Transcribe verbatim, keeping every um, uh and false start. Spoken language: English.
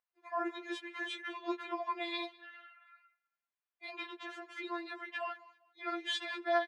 Because you're looking over me, and get a different feeling every time. You understand that?